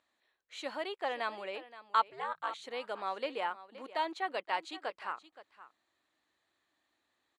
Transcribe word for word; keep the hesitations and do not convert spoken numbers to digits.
शहरीकरणामुळे आपला आश्रय गमावलेल्या भूतांच्या गटाची कथा।